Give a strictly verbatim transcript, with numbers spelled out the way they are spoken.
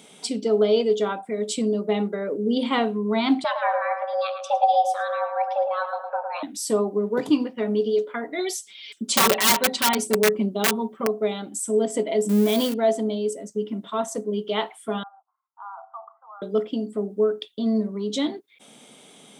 to delay the job fair to November, we have ramped up our marketing activities on our Work in Belleville program. So we're working with our media partners to advertise the Work in Belleville program, solicit as many resumes as we can possibly get from uh, folks who are looking for work in the region.